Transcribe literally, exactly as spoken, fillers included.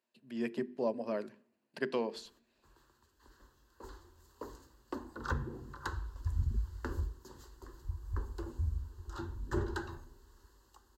vida que podamos darle entre todos.